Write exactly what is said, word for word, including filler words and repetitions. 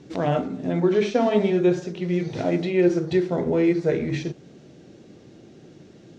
front. And we're just showing you this to give you ideas of different ways that you should